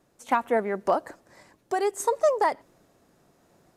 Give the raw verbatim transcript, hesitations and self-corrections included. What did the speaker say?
chapter of your book, but it's something that